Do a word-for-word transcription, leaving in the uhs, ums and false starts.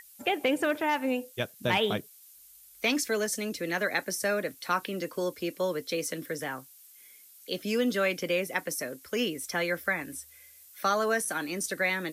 Good. Thanks so much for having me. Yep. Thanks. Bye. Bye. Thanks for listening to another episode of Talking to Cool People with Jason Frizzell. If you enjoyed today's episode, please tell your friends. Follow us on Instagram and